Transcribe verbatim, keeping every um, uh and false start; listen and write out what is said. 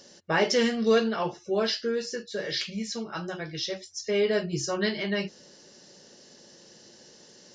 Weiterhin wurden auch Vorstöße zur Erschließung anderer Geschäftsfelder wie Sonnenenergie